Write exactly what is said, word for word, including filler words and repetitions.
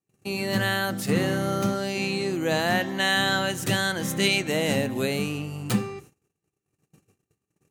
Then I'll tell you right now, it's gonna stay that way.